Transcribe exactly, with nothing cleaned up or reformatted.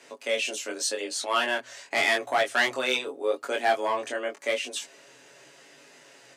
Implications for the city of Salina, and quite frankly, could have long-term implications